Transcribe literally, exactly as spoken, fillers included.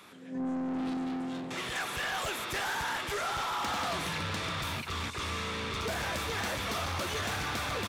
Philistine rules. This is for you.